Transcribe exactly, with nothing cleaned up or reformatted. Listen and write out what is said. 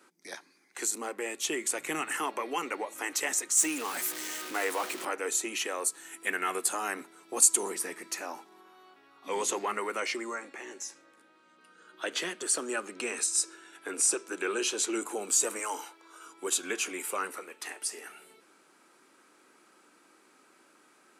Yeah. Kisses my bare cheeks. I cannot help but wonder what fantastic sea life may have occupied those seashells in another time. What stories they could tell. I also wonder whether I should be wearing pants. I chat to some of the other guests and sip the delicious lukewarm Sauvignon, which is literally flowing from the taps here.